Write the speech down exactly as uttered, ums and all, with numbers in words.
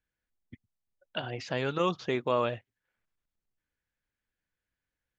Ah, isso aí eu não sei qual é.